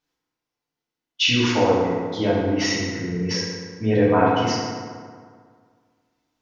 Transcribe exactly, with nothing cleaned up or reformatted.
Ĉiufoje, kiam li sin klinis, mi rimarkis.